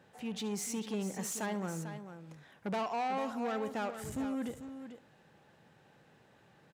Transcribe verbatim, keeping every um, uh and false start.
refugees seeking asylum, or about all who are without food